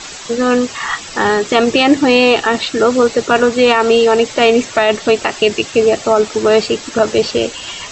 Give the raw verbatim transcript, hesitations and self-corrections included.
একজন চ্যাম্পিয়ন হয়ে আসলো বলতে পারো যে আমি অনেকটা ইন্সপায়ার্ড হই তাকে দেখে যে এত অল্প বয়সে কীভাবে সে